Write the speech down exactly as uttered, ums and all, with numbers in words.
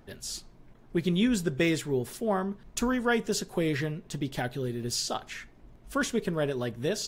We can use the Bayes rule form to rewrite this equation to be calculated as such. First we can write it like this.